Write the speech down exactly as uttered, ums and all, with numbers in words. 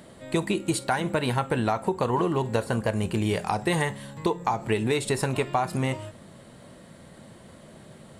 क्योंकि इस टाइम पर यहाँ पर लाखों करोड़ों लोग दर्शन करने के लिए आते हैं। तो आप रेलवे स्टेशन के पास में